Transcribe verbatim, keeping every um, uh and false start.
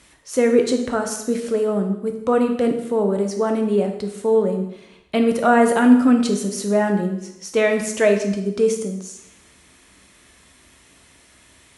Sir Richard passed swiftly on, with body bent forward as one in the act of falling, and with eyes unconscious of surroundings, staring straight into the distance.